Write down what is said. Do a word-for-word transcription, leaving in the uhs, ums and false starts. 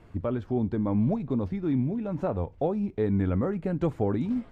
Principales fue un tema muy conocido y muy lanzado hoy en el American Top cuarenta.